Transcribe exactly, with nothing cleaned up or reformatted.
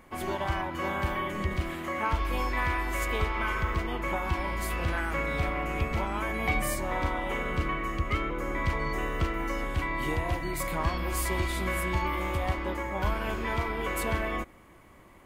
That's what I've learned. How can I escape my own advice when I'm the only one inside? Yeah, these conversations leave me at the point of no return.